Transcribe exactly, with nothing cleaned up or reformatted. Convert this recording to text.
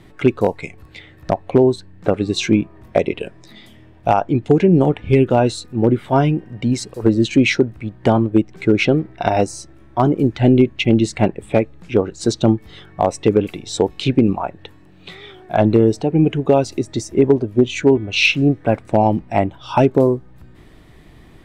Click OK. Now close the registry editor. Uh, important note here guys, modifying these registry should be done with caution, as unintended changes can affect your system uh, stability, so keep in mind. And uh, step number two guys is disable the virtual machine platform and hyper